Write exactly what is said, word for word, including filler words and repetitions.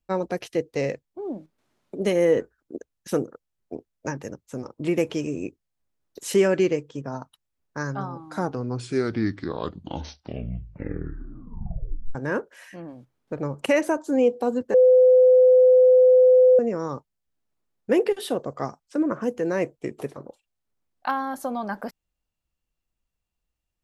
がまた来てて、うん、で、その、なんていうの、その履歴、使用履歴が、あの、あカードの使用履歴がありますと。かな、うん、その警察に行った時点には、免許証とか、そういうもの入ってないって言ってたの。ああ、そのなく